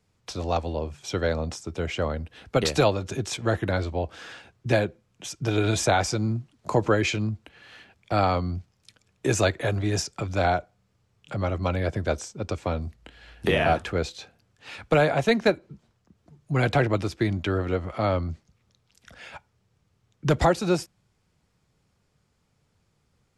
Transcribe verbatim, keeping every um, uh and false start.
to the level of surveillance that they're showing. But yeah. still, it's, it's recognizable that that an assassin corporation um, is like envious of that amount of money. I think that's that's a fun yeah. uh, twist. But I, I think that when I talked about this being derivative, um, the parts of this